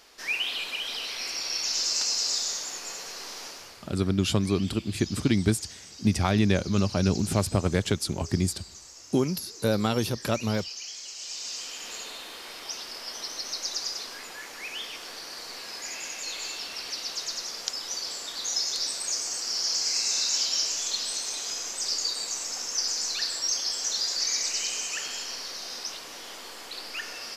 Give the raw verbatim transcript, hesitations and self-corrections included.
Also wenn du schon so im dritten, vierten Frühling bist, in Italien ja immer noch eine unfassbare Wertschätzung auch genießt. Und, äh, Mario, ich habe gerade mal